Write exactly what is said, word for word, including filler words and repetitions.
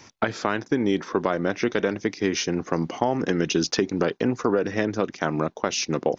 I find the need for biometric identification from palm images taken by infrared handheld camera questionable.